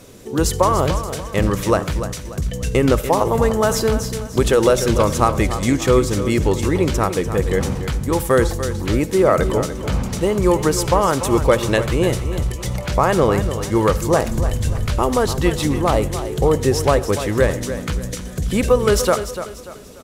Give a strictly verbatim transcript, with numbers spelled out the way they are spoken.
respond, and reflect. In the following lessons, which are lessons on topics you chose in Beeble's Reading Topic Picker, you'll first read the article, then you'll respond to a question at the end. Finally, you'll reflect. How much did you like or dislike what you read? Keep a list of...